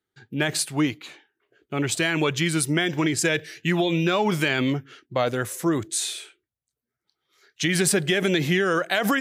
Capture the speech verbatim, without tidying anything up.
next week to understand what Jesus meant when he said, you will know them by their fruits. Jesus had given the hearer everything